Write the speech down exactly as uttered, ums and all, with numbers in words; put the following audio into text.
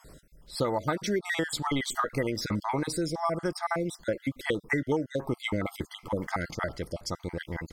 So one hundred is when you start getting some bonuses a lot of the times, but you can, they will work with you on a fifty-point contract if that's something that you're interested in.